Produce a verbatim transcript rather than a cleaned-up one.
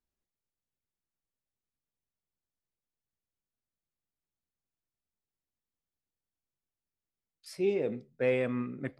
Sí, em, em, me